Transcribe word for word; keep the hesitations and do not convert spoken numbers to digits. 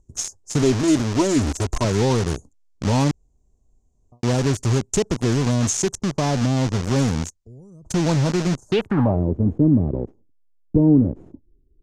So they've made wings a priority. Long riders to hit typically around sixty-five miles of range, or up to one hundred fifty miles on some models. Bonus.